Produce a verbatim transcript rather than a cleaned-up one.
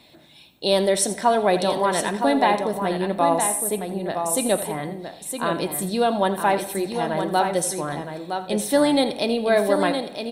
And there's some color where I don't want it. I'm going back with my Uniball Signo pen. Um, it's the U M one fifty-three pen. I love this one. And filling in anywhere where my